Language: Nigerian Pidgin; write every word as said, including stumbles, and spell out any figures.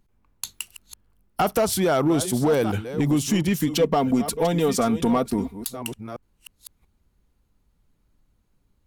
After suya roast well, e go sweet if you chop am with onions and tomato.